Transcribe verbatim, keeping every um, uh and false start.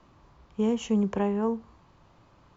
я еще не провел